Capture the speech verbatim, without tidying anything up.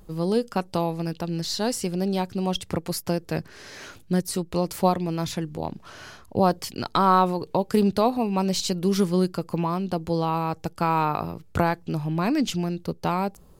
велика, то вони там не щось, і вони ніяк не можуть пропустити на цю платформу наш альбом. От, а окрім того, в мене ще дуже велика команда була така проектного менеджменту, та